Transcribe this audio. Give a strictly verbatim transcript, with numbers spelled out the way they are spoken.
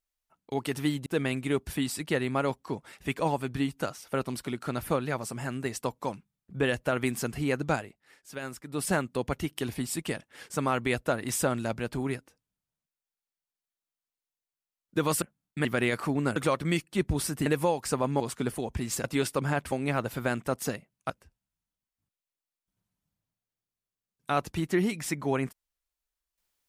Och ett vidte med en grupp fysiker i Marocko fick avbrytas för att de skulle kunna följa vad som hände i Stockholm, berättar Vincent Hedberg, svensk docent och partikelfysiker som arbetar i CERN-laboratoriet. Det var så med reaktioner, klart mycket positivt, men det var också vad många skulle få priset, att just de här tvånga hade förväntat sig att att Peter Higgs igår inte